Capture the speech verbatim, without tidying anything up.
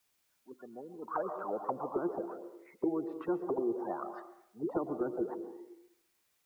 With the name replaced from Progressive. It works just the way it sounds. You tell Progressive.